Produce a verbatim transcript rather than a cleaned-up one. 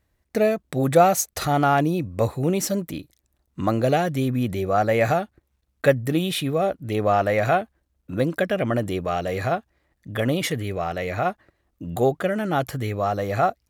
अत्र पूजास्थानानि बहूनि सन्ति मङ्गलादेवीदेवालयः, कद्रीशिवदेवालयः, वेङ्कटरमणदेवालयः, गणेशदेवालयः, गोकर्णनाथदेवालयः